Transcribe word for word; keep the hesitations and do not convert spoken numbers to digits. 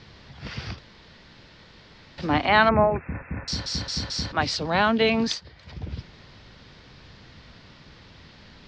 my animals, my surroundings.